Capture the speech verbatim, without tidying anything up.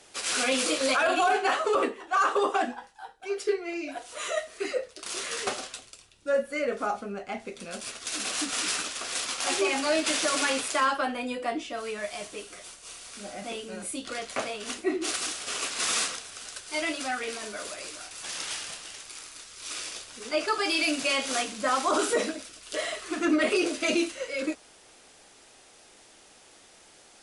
Crazy lady. I want that one. That one. Give it to me. That's it, apart from the epicness. Okay, I'm going to show my stuff and then you can show your epic thing, epicness. Secret thing. I don't even remember where it was. I hope I didn't get like doubles. Maybe.